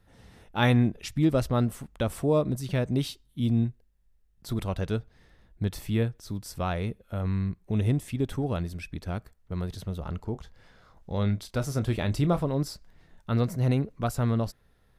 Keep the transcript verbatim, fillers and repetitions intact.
Ein Spiel, was man f- davor mit Sicherheit nicht ihnen zugetraut hätte, mit vier zu zwei. Ähm, ohnehin viele Tore an diesem Spieltag, wenn man sich das mal so anguckt. Und das ist natürlich ein Thema von uns. Ansonsten, Henning, was haben wir noch?